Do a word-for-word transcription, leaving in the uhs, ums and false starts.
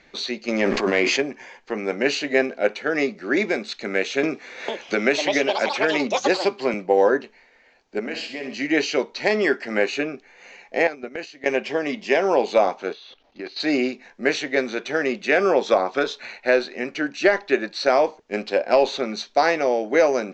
Seeking information from the Michigan Attorney Grievance Commission, the Michigan, the Michigan Attorney Discipline. Discipline Board, the Michigan Judicial Tenure Commission, and the Michigan Attorney General's Office. You see, Michigan's Attorney General's Office has interjected itself into Elson's final will and